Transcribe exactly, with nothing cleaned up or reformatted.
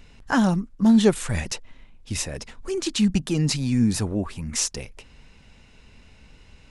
"Ah, Monsieur Fred," he said, "when did you begin to use a walking stick?"